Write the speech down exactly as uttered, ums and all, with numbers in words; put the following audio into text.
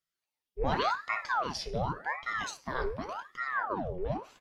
Ora inizi la stampa.